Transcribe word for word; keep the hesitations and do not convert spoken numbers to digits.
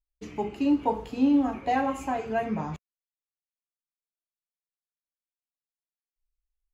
de pouquinho em pouquinho até ela sair lá embaixo.